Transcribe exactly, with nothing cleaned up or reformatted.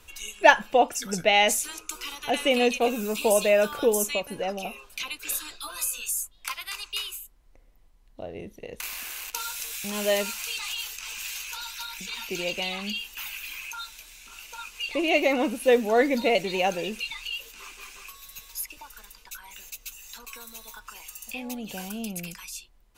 That fox is the best. I've seen those foxes before. They're the coolest foxes ever. What is this? Another video game. Video game ones are so boring compared to the others. So many games.